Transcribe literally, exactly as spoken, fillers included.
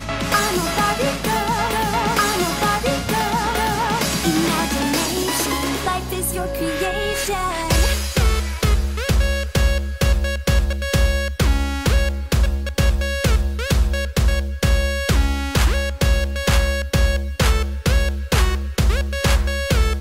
Your creation.